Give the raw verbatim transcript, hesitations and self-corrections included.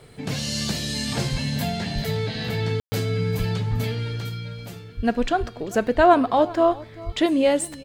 Na początku zapytałam o to, czym jest